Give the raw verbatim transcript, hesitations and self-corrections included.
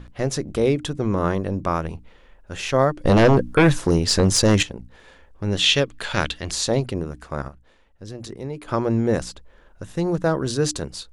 Hence it gave to the mind and body a sharp and unearthly sensation when the ship cut and sank into the cloud, as into any common mist, a thing without resistance,